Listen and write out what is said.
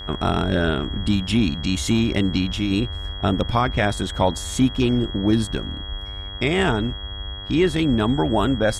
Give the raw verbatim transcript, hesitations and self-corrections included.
uh, D G, D C and D G. Um, the podcast is called Seeking Wisdom. And he is a number one best